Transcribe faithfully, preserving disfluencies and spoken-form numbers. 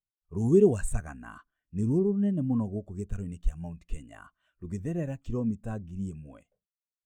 Rũũĩ rwa Sagana nĩruo rũnene mũno gũkũ gĩtarũ-inĩ kĩa Mount Kenya, rũgĩtherera kilomita ngiri ĩmwe.